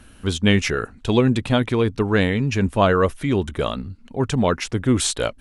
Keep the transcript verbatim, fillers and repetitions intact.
His nature to learn to calculate the range and fire a field gun or to march the goose step.